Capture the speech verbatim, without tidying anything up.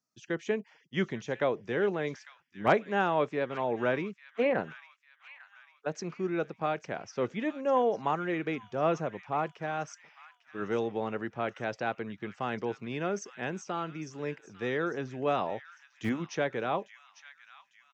description. You can check out their links right now if you haven't already, and that's included at the podcast. So if you didn't know, Modern Day Debate does have a podcast. We're available on every podcast app, and you can find both Nina's and Sanvi's link there as well. Do check it out.